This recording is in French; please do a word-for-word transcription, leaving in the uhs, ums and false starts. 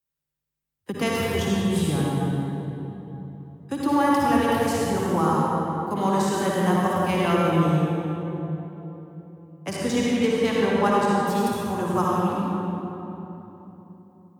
Peut-être que je m'illusionne. Peut-on être la maîtresse du roi, comme on le serait de n'importe quel homme aimé? Est-ce que j'ai pu défaire le roi de son titre pour le voir lui?